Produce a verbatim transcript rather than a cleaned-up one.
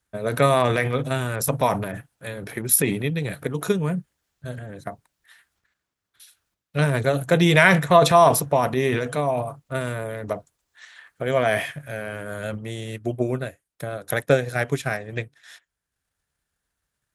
แล้วก็แรงเอ่อสปอร์ตหน่อยเออผิวสีนิดนึงอ่ะเป็นลูกครึ่งมั้งเออเออครับอ่าก็ก็ดีนะก็ชอบสปอร์ตดีแล้วก็เออแบบเขาเรียกว่าอะไรเออมีบูบูหน่อยก็คาแรคเตอร์คล้ายๆผู้ชายนิดนึง